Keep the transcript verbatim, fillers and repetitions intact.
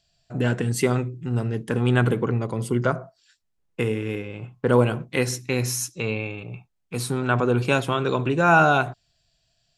de atención donde terminan recurriendo a consulta. Eh, pero bueno, es, es, eh, es una patología sumamente complicada.